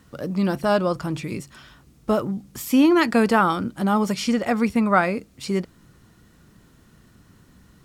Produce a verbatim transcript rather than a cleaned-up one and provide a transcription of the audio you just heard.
you know, third world countries. But seeing that go down, and I was like, she did everything right. She did